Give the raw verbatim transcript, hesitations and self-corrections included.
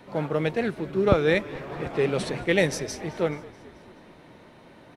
comprometer el futuro de este, los esquelenses. Esto